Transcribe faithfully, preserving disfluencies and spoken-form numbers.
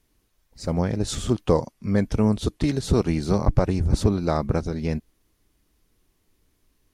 Samuele sussultò, mentre un sottile sorriso appariva sulle labbra taglienti.